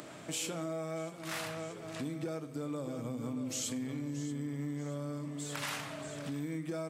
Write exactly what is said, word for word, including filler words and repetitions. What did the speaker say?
شب دیگر دلم شیر است، دیگر